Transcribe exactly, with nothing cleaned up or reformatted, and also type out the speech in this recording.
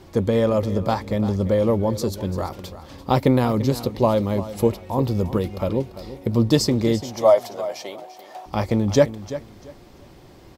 the bail out of the back end of the baler once it's been wrapped. I can now just apply my foot onto the brake pedal. It will disengage the drive to the machine. I can inject